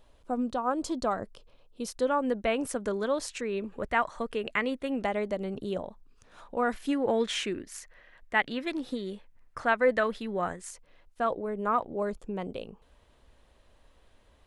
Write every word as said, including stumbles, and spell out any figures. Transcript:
From dawn to dark, he stood on the banks of the little stream without hooking anything better than an eel, or a few old shoes, that even he, clever though he was, felt were not worth mending.